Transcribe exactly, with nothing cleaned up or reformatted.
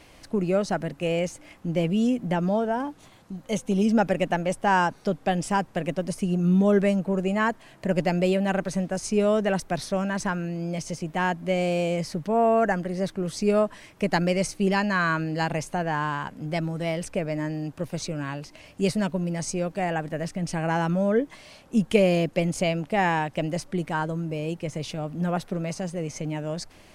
És curiosa perquè és de vi, de moda, estilisme perquè també està tot pensat perquè tot estigui molt ben coordinat, però que també hi ha una representació de les persones amb necessitat de suport, amb risc d'exclusió, que també desfilen amb la resta de, de models que venen professionals. I és una combinació que la veritat és que ens agrada molt i que pensem que, que hem d'explicar d'on ve i que és això, noves promeses de dissenyadors.